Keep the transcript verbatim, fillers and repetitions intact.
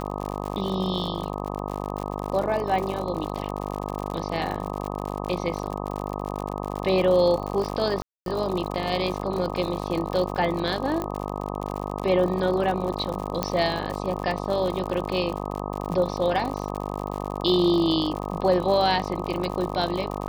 y corro al baño a vomitar. O sea, es eso. Pero justo después de vomitar es como que me siento calmada, pero no dura mucho. O sea, si acaso yo creo que dos horas y vuelvo a sentirme culpable